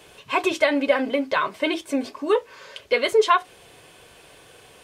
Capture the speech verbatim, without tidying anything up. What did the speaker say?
hätte ich dann wieder einen Blinddarm. Finde ich ziemlich cool. Der Wissenschaft